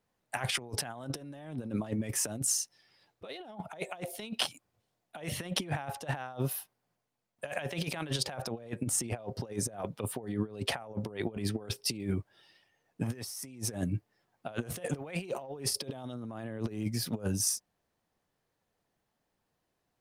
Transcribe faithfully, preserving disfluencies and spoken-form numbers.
actual talent in there, then it might make sense. But, you know, I, I think I think you have to have I think you kind of just have to wait and see how it plays out before you really calibrate what he's worth to you this season. Uh, the, th- the way he always stood out in the minor leagues was